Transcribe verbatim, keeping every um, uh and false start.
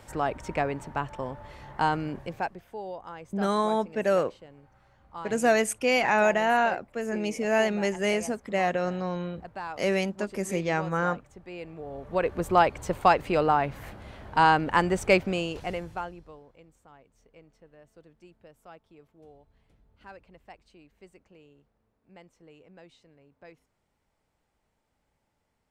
like to go into battle. Um, in fact, before I started no, pero, pero sabes que ahora, pues en mi ciudad, en vez de eso, crearon un evento que se llama What it was like to fight for your life. Um, and this gave me an invaluable insight into the sort of deeper psyche of war, how it can affect you physically, mentally, emotionally, both